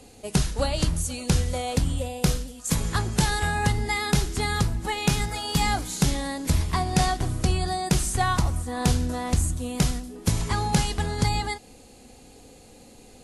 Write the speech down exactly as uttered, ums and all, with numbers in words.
Way too late. I'm gonna run down and jump in the ocean. I love the feel of the salt on my skin.